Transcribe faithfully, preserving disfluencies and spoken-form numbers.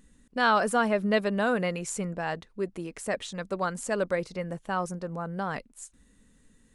Now, as I have never known any Sinbad, with the exception of the one celebrated in the Thousand and One Nights,